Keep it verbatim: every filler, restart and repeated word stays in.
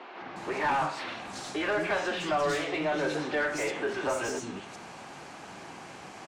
We have either transition memory anything under the staircase. This is under the